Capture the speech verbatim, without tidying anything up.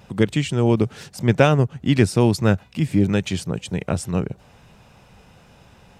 горчичную воду, сметану или соус на кефирно-чесночной основе.